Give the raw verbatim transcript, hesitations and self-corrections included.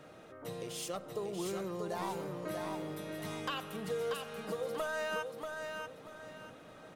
They shut the world out. I can just close my eyes.